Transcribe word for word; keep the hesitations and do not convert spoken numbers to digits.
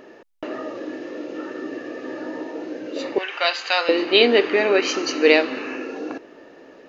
сколько осталось дней до первого сентября